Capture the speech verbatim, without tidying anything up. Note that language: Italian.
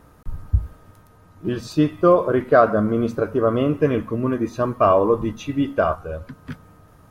Il sito ricade amministrativamente nel comune di San Paolo di Civitate.